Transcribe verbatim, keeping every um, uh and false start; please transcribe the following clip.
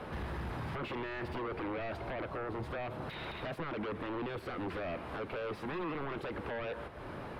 bunch of nasty looking rust particles and stuff. That's not a good thing. We know something's up. Okay, so then you're going to want to take apart